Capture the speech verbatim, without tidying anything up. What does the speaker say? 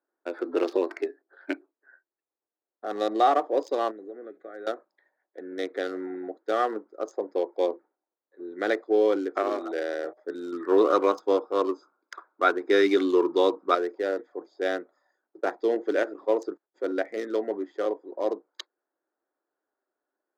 آآ في الدراسات كده. أنا اللي أعرفه أصلًا عن النظام الإقطاعي ده، إن كان المجتمع متقسّم طبقات، الملك هو اللي في ال آه. في الر الراس فوق خالص، بعد كده ييجي اللوردات، بعد كده الفرسان، وتحتهم في الآخر خالص الفلاحين اللي هُم بيشتغلوا في الأرض.